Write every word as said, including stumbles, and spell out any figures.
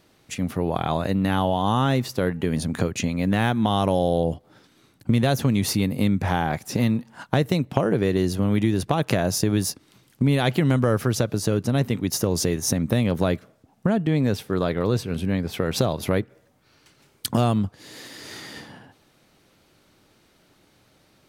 coaching for a while, and now I've started doing some coaching, and that model, I mean, that's when you see an impact. And I think part of it is when we do this podcast, it was, I mean, I can remember our first episodes, and I think we'd still say the same thing of like, we're not doing this for like our listeners, we're doing this for ourselves, right? Um,